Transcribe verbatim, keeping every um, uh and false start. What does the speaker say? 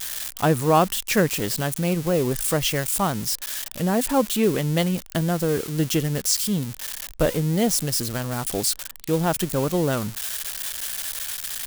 I've robbed churches, and I've made way with fresh air funds, and I've helped you in many another legitimate scheme. But in this, Missus Van Raffles, you'll have to go it alone."